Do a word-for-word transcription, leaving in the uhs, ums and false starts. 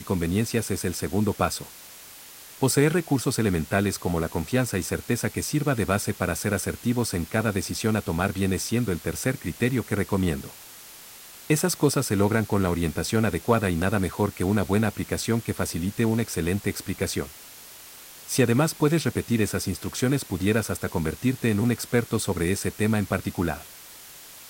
conveniencias es el segundo paso. Poseer recursos elementales como la confianza y certeza que sirva de base para ser asertivos en cada decisión a tomar viene siendo el tercer criterio que recomiendo. Esas cosas se logran con la orientación adecuada y nada mejor que una buena aplicación que facilite una excelente explicación. Si además puedes repetir esas instrucciones, pudieras hasta convertirte en un experto sobre ese tema en particular.